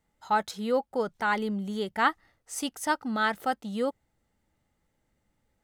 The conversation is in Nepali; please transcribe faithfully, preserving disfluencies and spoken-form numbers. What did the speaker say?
हठयोगको तालिम लिएका शिक्षकमार्फत योग